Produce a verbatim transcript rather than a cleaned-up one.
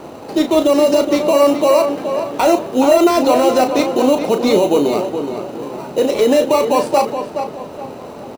জনজাতিকৰণ কৰক আৰু পুৰণা জনজাতিৰ কোনো ক্ষতি হ'ব নোৱাৰে। এনেকুৱা প্ৰস্তাৱ